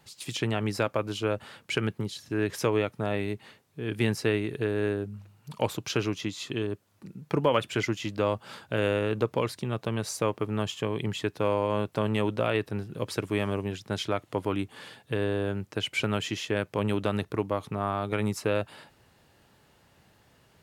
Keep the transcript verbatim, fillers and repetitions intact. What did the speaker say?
z ćwiczeniami Zapad, że przemytnicy chcą jak najwięcej osób przerzucić, próbować przerzucić do, do Polski, natomiast z całą pewnością im się to, to nie udaje. Ten, obserwujemy również, że ten szlak powoli też przenosi się po nieudanych próbach na granicę